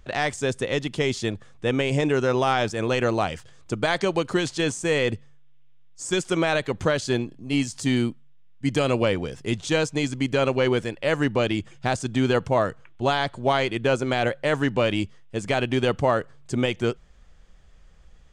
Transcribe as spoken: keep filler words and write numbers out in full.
access to education that may hinder their lives in later life. To back up what Chris just said, systematic oppression needs to be done away with. It just needs to be done away with, and everybody has to do their part. Black, white, it doesn't matter. Everybody has got to do their part to make the